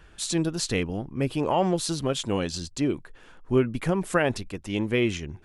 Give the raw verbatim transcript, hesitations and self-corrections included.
into the stable, making almost as much noise as Duke, who had become frantic at the invasion.